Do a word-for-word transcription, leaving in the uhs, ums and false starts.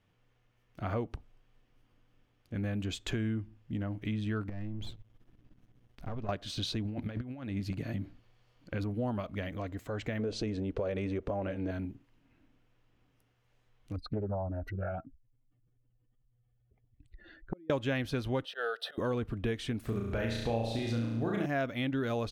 I hope. And then just two, you know, easier games. I would like to just see one, maybe one easy game as a warm-up game. Like your first game of the season, you play an easy opponent, and then let's get it on after that. Cody L. James says, what's your too early prediction for the baseball season? We're going to have Andrew Ellis